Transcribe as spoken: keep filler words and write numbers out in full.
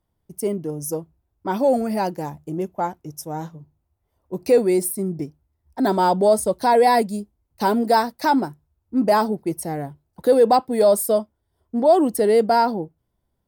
ite ndụ ọzọ ma ha onwe ha ga-emekwa etu ahụ. Oke wee sị mbe, ana m agba ọsọ karịa gị ka m gaa, kama mbe ahụ kwetara. Oke wee gbapụ ya ọsọ. Mgbe o rutere ebe ahụ,